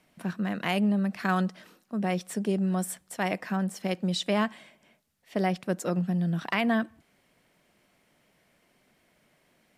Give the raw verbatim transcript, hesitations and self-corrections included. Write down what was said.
einfach in meinem eigenen Account, wobei ich zugeben muss, zwei Accounts fällt mir schwer. Vielleicht wird es irgendwann nur noch einer.